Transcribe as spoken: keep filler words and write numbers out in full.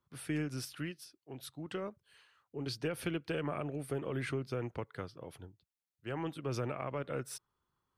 Befehl The Streets und Scooter und ist der Philipp, der immer anruft, wenn Olli Schulz seinen Podcast aufnimmt. Wir haben uns über seine Arbeit als